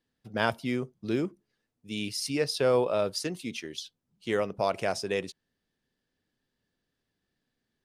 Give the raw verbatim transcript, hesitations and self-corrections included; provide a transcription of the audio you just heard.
Matthew Liu, the C S O of SynFutures, here on the podcast today to